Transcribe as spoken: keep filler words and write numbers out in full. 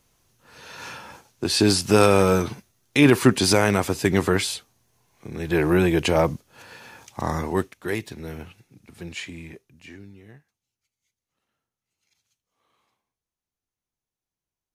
This is the Adafruit design off of Thingiverse, and they did a really good job. Uh, it worked great in the DaVinci Junior.